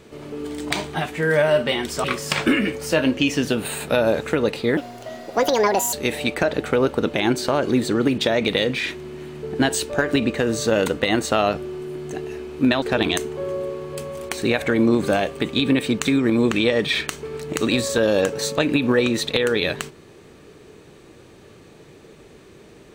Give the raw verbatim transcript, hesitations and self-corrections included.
After uh, bandsaw, seven pieces of uh, acrylic here. One thing you'll notice, if you cut acrylic with a bandsaw, it leaves a really jagged edge, and that's partly because uh, the bandsaw melt cutting it. So you have to remove that, but even if you do remove the edge, it leaves a slightly raised area.